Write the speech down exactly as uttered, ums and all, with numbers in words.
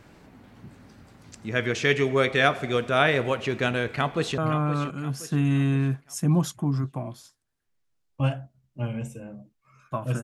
You have your schedule worked out for your day of what you're going to accomplish. Euh, c'est c'est Moscou, je pense. Ouais, ouais, ouais c'est. Parfait. Ouais,